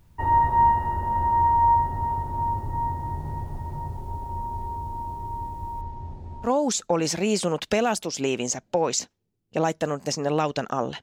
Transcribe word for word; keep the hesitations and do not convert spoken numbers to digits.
Rose olisi riisunut pelastusliivinsä pois ja laittanut ne sinne lautan alle.